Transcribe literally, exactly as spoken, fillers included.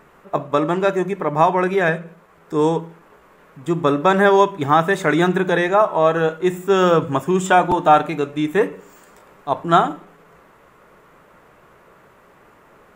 अब बलबन का क्योंकि प्रभाव बढ़ गया है तो जो बलबन है वो यहाँ से षड्यंत्र करेगा और इस मसूद शाह को उतार के गद्दी से अपना